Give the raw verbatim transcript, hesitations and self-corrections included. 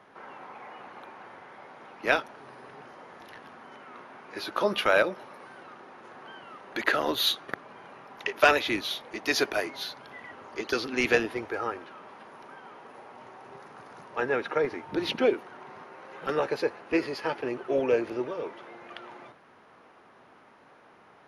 Yeah, it's a contrail because it vanishes, it dissipates, it doesn't leave anything behind. I know it's crazy, but it's true. And like I said, this is happening all over the world.